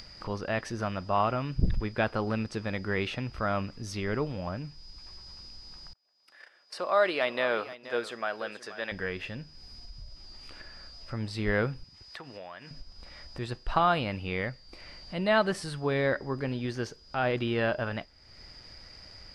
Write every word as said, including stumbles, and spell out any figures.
equals x is on the bottom. We've got the limits of integration from zero to one. So already I know those are my limits of integration from zero to one. There's a pi in here, and now this is where we're going to use this idea of an